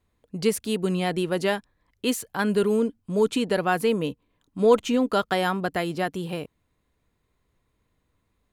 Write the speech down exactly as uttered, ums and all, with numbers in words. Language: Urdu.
جس کی بنیادی وجہ اس اندرون موچی دروازے میں مورچیوں کا قیام بتائی جاتی ہے ۔